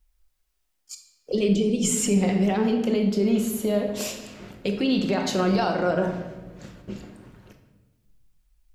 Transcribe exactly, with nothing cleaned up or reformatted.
Leggerissime, veramente leggerissime. E quindi ti piacciono gli horror?